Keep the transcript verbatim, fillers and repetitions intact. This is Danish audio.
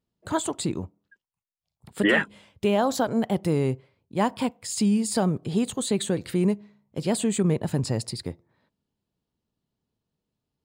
konstruktive. Fordi ja. det er jo sådan, at øh, jeg kan sige som heteroseksuel kvinde, at jeg synes jo, mænd er fantastiske.